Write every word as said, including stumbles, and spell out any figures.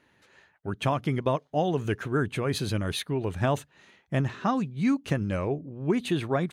We're talking about all of the career choices in our School of Health and how you can know which is right